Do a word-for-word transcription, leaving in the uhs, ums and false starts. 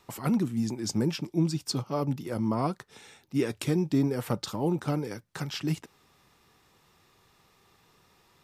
auf angewiesen ist, Menschen um sich zu haben, die er mag, die er kennt, denen er vertrauen kann. Er kann schlecht